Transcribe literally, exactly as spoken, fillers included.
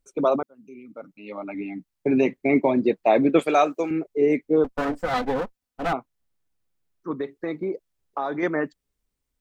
उसके बाद में कंटिन्यू करते हैं ये वाला गेम, फिर देखते हैं कौन जीतता है। अभी तो फिलहाल तुम एक पॉइंट से आगे हो, है ना? तो देखते हैं कि आगे मैच